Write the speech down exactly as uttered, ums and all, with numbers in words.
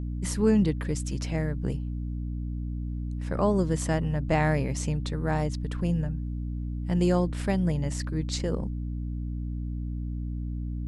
This wounded Christy terribly, for all of a sudden a barrier seemed to rise between them, and the old friendliness grew chilled.